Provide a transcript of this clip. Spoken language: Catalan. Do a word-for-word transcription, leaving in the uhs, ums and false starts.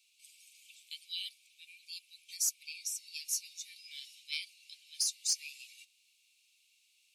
Eduard va morir poc després i el seu germà Robert el va succeir.